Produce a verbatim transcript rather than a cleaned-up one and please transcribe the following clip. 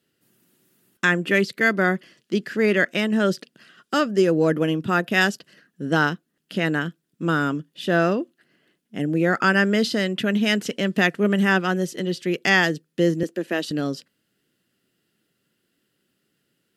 I'm Joyce Gerber, the creator and host of the award-winning podcast, The Canna Mom Show. And we are on a mission to enhance the impact women have on this industry as business professionals.